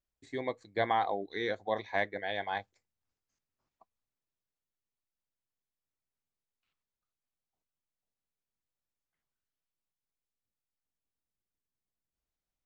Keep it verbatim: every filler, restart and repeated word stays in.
في يومك في الجامعة، أو إيه أخبار الحياة الجامعية معاك؟